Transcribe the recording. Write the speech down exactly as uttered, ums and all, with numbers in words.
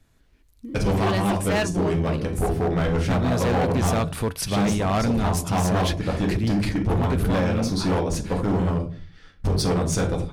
Jetzt zuverlässig sehr wohl. Von also er hat gesagt, vor zwei Jahren, als dieser Krieg begonnen,